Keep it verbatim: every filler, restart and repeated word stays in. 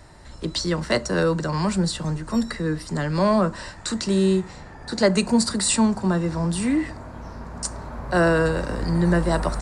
Et puis en fait, euh, au bout d'un moment, je me suis rendu compte que finalement, euh, toutes les, toute la déconstruction qu'on m'avait vendue euh, ne m'avait apporté